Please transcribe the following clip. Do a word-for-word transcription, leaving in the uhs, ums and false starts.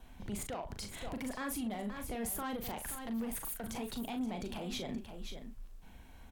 be stopped, because as you know, there are side effects and risks of taking any medication.